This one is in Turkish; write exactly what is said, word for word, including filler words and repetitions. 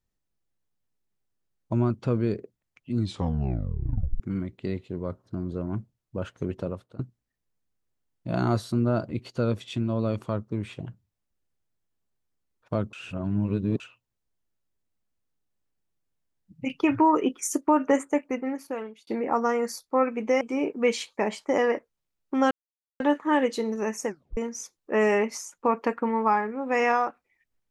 Ama tabii insanları bilmek gerekir baktığın zaman başka bir taraftan. Yani aslında iki taraf için de olay farklı bir şey. Farklı umur ediyor. Peki bu iki spor desteklediğini söylemiştim. Bir Alanya Spor, bir de Beşiktaş'ta. Evet. Bunların haricinde sevdiğiniz e, spor takımı var mı? Veya